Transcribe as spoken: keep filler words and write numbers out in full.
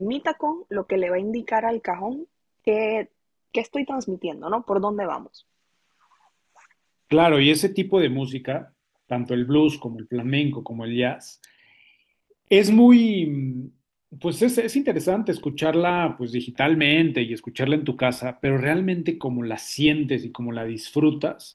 mi tacón lo que le va a indicar al cajón qué, qué estoy transmitiendo, ¿no? Por dónde vamos. Claro, y ese tipo de música, tanto el blues como el flamenco, como el jazz, es muy, pues es, es interesante escucharla pues digitalmente y escucharla en tu casa, pero realmente como la sientes y como la disfrutas,